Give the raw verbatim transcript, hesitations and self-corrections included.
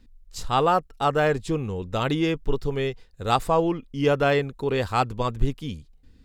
ছালাত আদায়ের জন্য দাঁড়িয়ে প্রথমে রাফঊল ইয়াদায়েন করে হাত বাঁধবে কি